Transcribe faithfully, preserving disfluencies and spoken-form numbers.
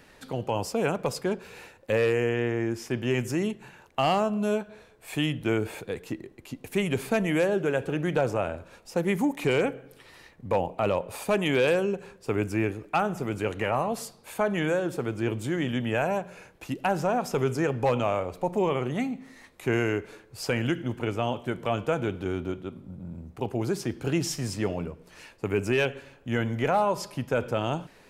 Ce qu'on pensait, hein, parce que euh, c'est bien dit, Anne, fille de, euh, qui, qui, fille de Phanuel de la tribu d'Aser. Savez-vous que, bon, alors, Phanuel, ça veut dire, Anne, ça veut dire grâce, Phanuel, ça veut dire Dieu et lumière, puis Aser, ça veut dire bonheur. C'est pas pour rien que Saint Luc nous présente, prend le temps de, de, de, de proposer ces précisions-là. Ça veut dire, il y a une grâce qui t'attend,